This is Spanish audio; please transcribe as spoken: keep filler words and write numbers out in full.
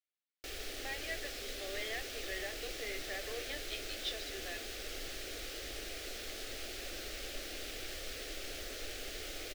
Varias de sus novelas y relatos se desarrollan en dicha ciudad.